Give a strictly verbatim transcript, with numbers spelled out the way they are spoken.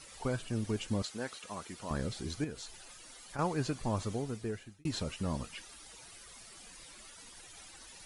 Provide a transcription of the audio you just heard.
question which must next occupy us is this: how is it possible that there should be such knowledge?